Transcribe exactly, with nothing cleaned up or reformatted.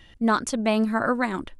not to bang her around.